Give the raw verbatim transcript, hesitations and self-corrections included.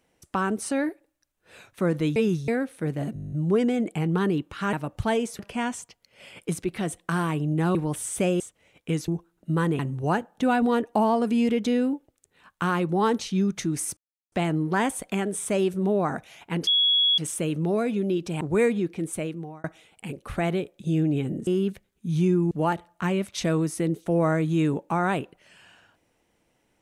sponsor for the year for the Women and Money Pot of a Place podcast is because I know you will save is money. And what do I want all of you to do? I want you to spend less and save more. And to save more, you need to have where you can save more, and credit unions save you what I have chosen for you. All right.